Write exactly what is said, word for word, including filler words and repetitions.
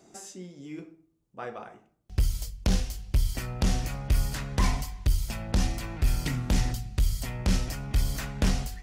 See you. Bye bye.